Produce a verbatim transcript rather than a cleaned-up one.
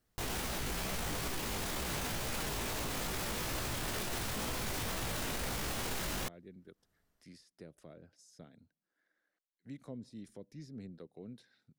Wird dies der Fall sein. Wie kommen Sie vor diesem Hintergrund